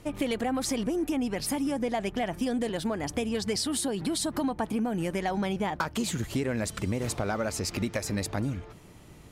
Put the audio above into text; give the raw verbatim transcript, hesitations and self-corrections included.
Celebramos el veinte aniversario de la declaración de los monasterios de Suso y Yuso como Patrimonio de la Humanidad. Aquí surgieron las primeras palabras escritas en español.